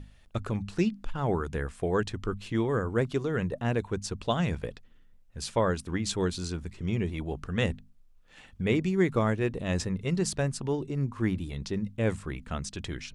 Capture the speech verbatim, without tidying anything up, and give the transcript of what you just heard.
A complete power, therefore, to procure a regular and adequate supply of it, as far as the resources of the community will permit, may be regarded as an indispensable ingredient in every constitution.